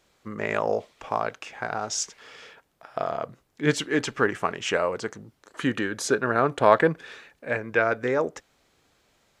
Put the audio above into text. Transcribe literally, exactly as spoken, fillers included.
male podcast. Uh, it's it's a pretty funny show. It's a few dudes sitting around talking, and uh, they'll